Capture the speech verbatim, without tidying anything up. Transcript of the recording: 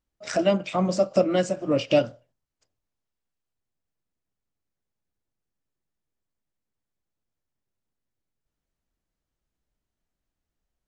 خلاني متحمس اكتر ان انا اسافر واشتغل.